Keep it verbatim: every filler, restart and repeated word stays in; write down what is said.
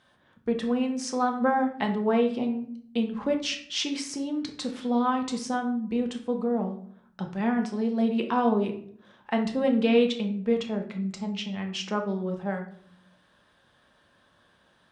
between slumber and waking, in which she seemed to fly to some beautiful girl, apparently Lady Aoi, and to engage in bitter contention and struggle with her.